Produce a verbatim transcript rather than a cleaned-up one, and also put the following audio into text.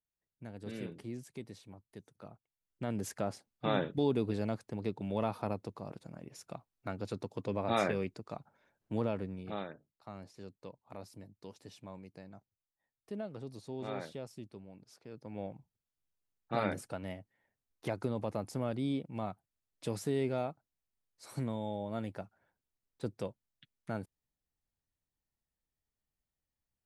なんか女性を傷つけてしまってとか、なんですか、はい。暴力じゃなくても結構モラハラとかあるじゃないですか。なんかちょっと言葉がはい。強いとか、モラルにはい。関してちょっとハラスメントをしてしまうみたいな。ってなんかちょっと想像はい。しやすいと思うんですけれども、なんではい。すかね。逆のパターン。つまり、まあ、女性が、その、何か、ちょっと、なん